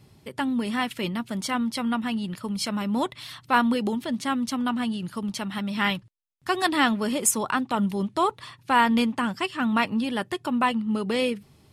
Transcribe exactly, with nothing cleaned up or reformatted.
sẽ tăng mười hai phẩy năm phần trăm trong năm hai nghìn không trăm hai mươi mốt và mười bốn phần trăm trong năm hai nghìn không trăm hai mươi hai. Các ngân hàng với hệ số an toàn vốn tốt và nền tảng khách hàng mạnh như là Techcombank, em bê